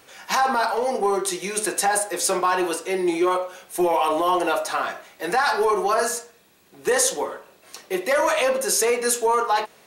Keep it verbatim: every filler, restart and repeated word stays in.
I have my own word to use to test if somebody was in New York for a long enough time. And that word was this word. If they were able to say this word like